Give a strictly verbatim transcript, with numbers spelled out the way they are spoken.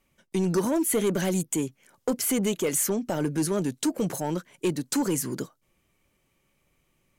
Une grande cérébralité, obsédées qu'elles sont par le besoin de tout comprendre et de tout résoudre.